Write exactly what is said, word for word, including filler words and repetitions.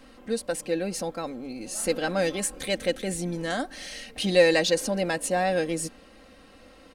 plus parce que là, ils sont comme, c'est vraiment un risque très, très, très imminent. Puis le, la gestion des matières résiduelles.